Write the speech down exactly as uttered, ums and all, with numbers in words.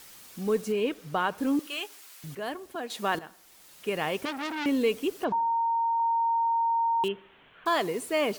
مجھے bath room کے گرم فرش والا کرائے کا گھر ملنے کی خالص عیش